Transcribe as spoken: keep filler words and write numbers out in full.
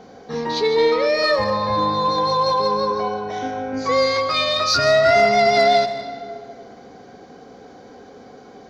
是我思念是